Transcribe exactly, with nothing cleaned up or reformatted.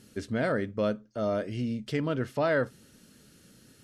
is married, but uh, he came under fire